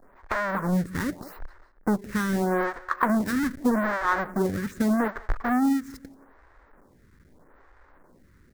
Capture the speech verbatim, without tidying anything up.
benefits, because I mean, I've seen a lot of viewers, so I'm like, please